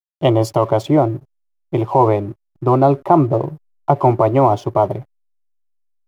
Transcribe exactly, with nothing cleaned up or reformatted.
En esta ocasión, el joven Donald Campbell acompañó a su padre.